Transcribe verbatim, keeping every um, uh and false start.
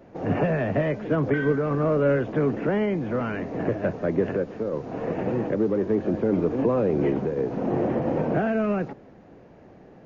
Heck, some people don't know there are still trains running. I guess that's so. Everybody thinks in terms of flying these days. I don't like...